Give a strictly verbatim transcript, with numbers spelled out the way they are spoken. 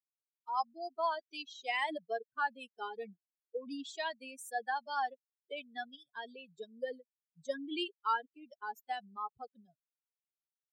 आबोब्हा ते शैल बरखा दे कारण ओडिशा दे सदाब्हार ते नमीं आह्‌ले जंगल जंगली आर्किड आस्तै माफक न।